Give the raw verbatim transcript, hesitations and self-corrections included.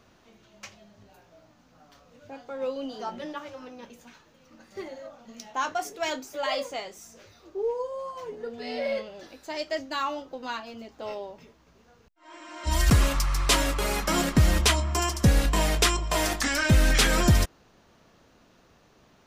Pepperoni. Gabi, laki naman niya isa. Tapos twelve slices. Woo! Lupit! Mm, excited na akong kumain nito.